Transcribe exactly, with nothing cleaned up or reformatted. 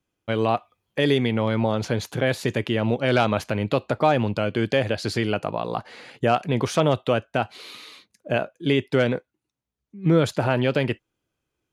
eliminoimaan sen stressitekijän mun elämästä, niin totta kai mun täytyy tehdä se sillä tavalla. Ja niin kuin sanottu, että liittyen myös tähän jotenkin